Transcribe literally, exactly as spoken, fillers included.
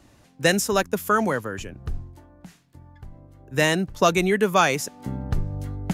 Then select the firmware version. Then plug in your device